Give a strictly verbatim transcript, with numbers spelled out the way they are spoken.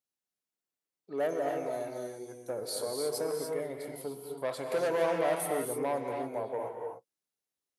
لا لا لا، يعني الت- السعودية صرفت جامد في الفيلم، فعشان كده بقى هم عرفوا يجمعوا النجوم مع بعض.